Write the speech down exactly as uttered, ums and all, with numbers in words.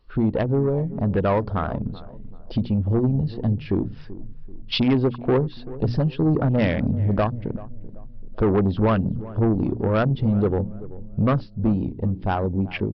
freed everywhere and at all times, teaching holiness and truth. She is, of course, essentially unerring in her doctrine, for what is one, holy, or unchangeable, must be infallibly true.